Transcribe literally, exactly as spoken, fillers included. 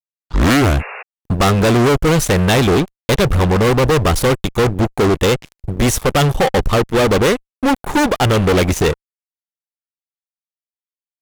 বাংগালুৰুৰ পৰা চেন্নাইলৈ এটা ভ্ৰমণৰ বাবে বাছৰ টিকট বুক কৰোঁতে বিশ শতাংশ অফাৰ পোৱাৰ বাবে মোৰ খুব আনন্দ লাগিছে।